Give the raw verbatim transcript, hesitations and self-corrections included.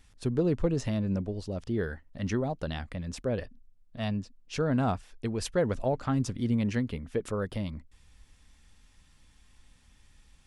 So Billy put his hand in the bull's left ear and drew out the napkin and spread it. And, sure enough, it was spread with all kinds of eating and drinking fit for a king.